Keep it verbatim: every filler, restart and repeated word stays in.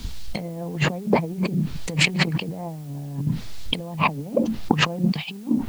آه وشوية هريسة فلفل كده، اللي هو الحراق، وشوية طحينة،